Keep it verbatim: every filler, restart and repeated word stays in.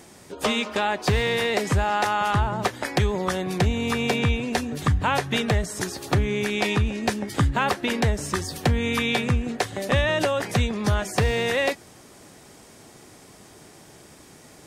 Tikacheza, you and me. Happiness is free. Happiness is free. Hello, Timase.